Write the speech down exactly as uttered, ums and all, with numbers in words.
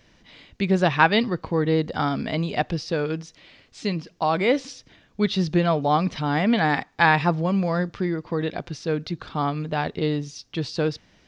because I haven't recorded um, any episodes since August, which has been a long time. And I, I have one more pre-recorded episode to come that is just so